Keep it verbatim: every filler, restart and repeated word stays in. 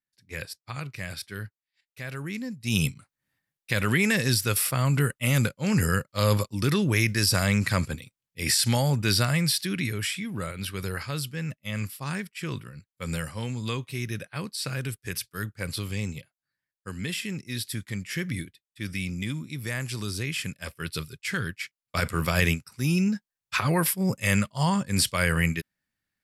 guest podcaster, Katarina Deem. Katarina is the founder and owner of Little Way Design Company, a small design studio she runs with her husband and five children from their home located outside of Pittsburgh, Pennsylvania. Her mission is to contribute to the new evangelization efforts of the church by providing clean, powerful, and awe-inspiring design.